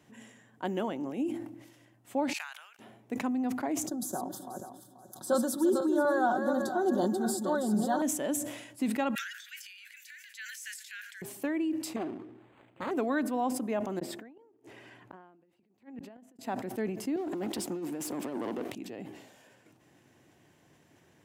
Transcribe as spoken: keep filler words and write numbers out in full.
unknowingly, foreshadowed the coming of Christ himself. So this week we are uh, going to turn again to a story in Genesis. So you've got a Bible with you, you can turn to Genesis chapter thirty-two. Right, the words will also be up on the screen. Um, but if you can turn to Genesis chapter thirty-two, I might just move this over a little bit, P J.